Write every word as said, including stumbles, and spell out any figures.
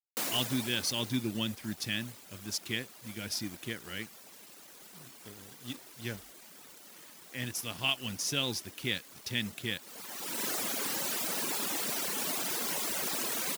I'll do this. I'll do the one through ten of this kit. You guys see the kit, right? Uh, y- yeah. And it's the Hot One sells the kit, the ten kit.